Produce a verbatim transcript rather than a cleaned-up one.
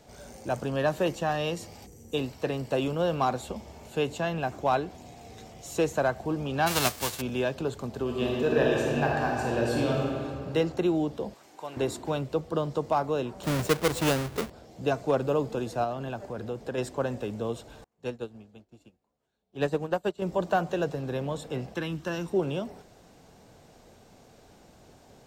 La primera fecha es el treinta y uno de marzo, fecha en la cual se estará culminando la posibilidad de que los contribuyentes realicen la cancelación del tributo con descuento pronto pago del quince por ciento de acuerdo a lo autorizado en el acuerdo trescientos cuarenta y dos del dos mil veinticinco. Y la segunda fecha importante la tendremos el treinta de junio,